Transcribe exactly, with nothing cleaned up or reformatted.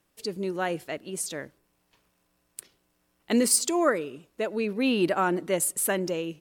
of new life at Easter. And the story that we read on this Sunday